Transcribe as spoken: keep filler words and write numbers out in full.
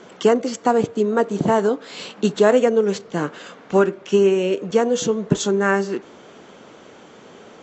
que antes estaba estigmatizado y que ahora ya no lo está, porque ya no son personas